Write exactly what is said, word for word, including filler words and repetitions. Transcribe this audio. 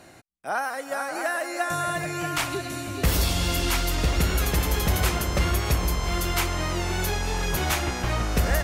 Ay, ay, ay, ay.